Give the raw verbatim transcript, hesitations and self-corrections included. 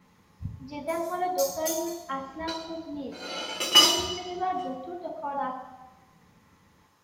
جدا مال دختری اصلا خوب نیست. هر روز یه بار دکتر تا کار رفت.